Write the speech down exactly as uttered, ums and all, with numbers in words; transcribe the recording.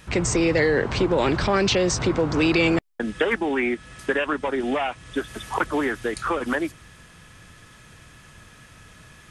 You could see there are people unconscious, people bleeding. And they believe that everybody left just as quickly as they could. Many